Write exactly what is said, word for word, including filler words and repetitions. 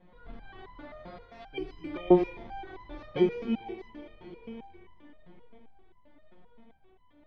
Space Eagles. Space Eagles.